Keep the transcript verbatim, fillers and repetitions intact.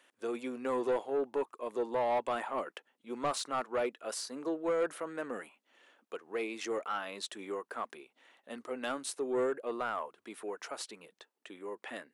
Though you know the whole book of the law by heart, you must not write a single word from memory, but raise your eyes to your copy, and pronounce the word aloud before trusting it to your pen.